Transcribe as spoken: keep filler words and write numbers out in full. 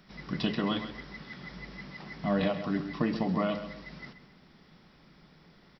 particularly. I already have pretty, pretty full breath.